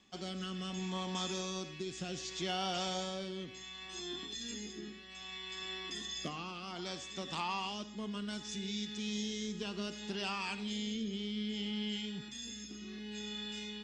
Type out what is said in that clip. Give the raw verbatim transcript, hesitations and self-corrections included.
गगनममरुद्दिशश्च कालस्तथात्ममनसीति जगत्त्रयाणि